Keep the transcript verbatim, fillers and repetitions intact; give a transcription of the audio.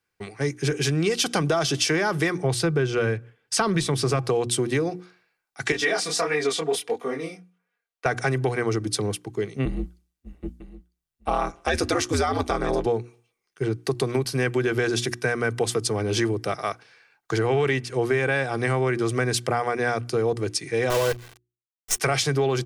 Hej, že, že niečo tam dá, že čo ja viem o sebe, že sám by som sa za to odsúdil a keďže ja som sám není so sebou spokojný, tak ani Boh nemôže byť so mnou spokojný. Mm-hmm. A, a je to trošku zámotané, lebo že toto nutne bude viesť ešte k téme posväcovania života a akože hovoriť o viere a nehovoriť o zmene správania, to je od veci, hej, ale strašne dôležité